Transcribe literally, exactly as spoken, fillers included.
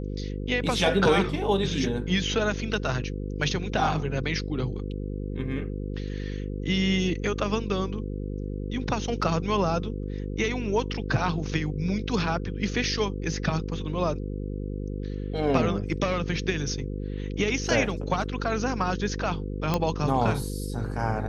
E aí passou um carro. Isso já de noite ou de dia? Isso era fim da tarde. Mas tinha muita árvore, era bem escura a rua. Uhum. E eu tava andando e passou um carro do meu lado. E aí um outro carro veio muito rápido e fechou esse carro que passou do meu lado. Hum. Parou, e parou na frente dele, assim. E aí saíram certo. quatro caras armados desse carro pra roubar o carro Nossa, do cara. Nossa, cara.